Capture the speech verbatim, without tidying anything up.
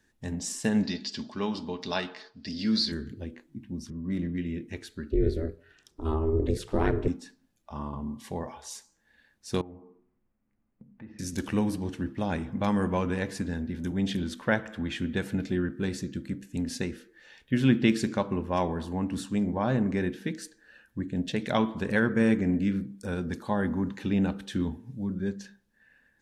and send it to Closebot like the user, like it was a really, really expert user, um, described it um, for us. So this is the Closebot reply. Bummer about the accident. If the windshield is cracked, we should definitely replace it to keep things safe. It usually takes a couple of hours. Want to swing by and get it fixed? We can check out the airbag and give uh, the car a good cleanup too. Would that